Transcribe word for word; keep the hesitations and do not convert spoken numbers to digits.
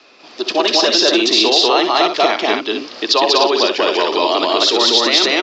The twenty seventeen Solheim Cup captain, it's always, always a pleasure to welcome Monica Sorenstam.